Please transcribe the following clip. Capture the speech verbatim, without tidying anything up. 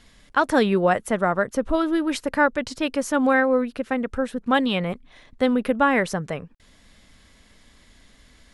"I'll tell you what," said Robert. "Suppose we wish the carpet to take us somewhere where we could find a purse with money in it. Then we could buy her something."